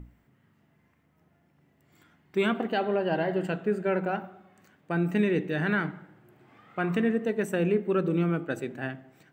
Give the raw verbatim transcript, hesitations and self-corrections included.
तो यहाँ पर क्या बोला जा रहा है, जो छत्तीसगढ़ का पंथी नृत्य है ना, पंथी नृत्य की शैली पूरा दुनिया में प्रसिद्ध है।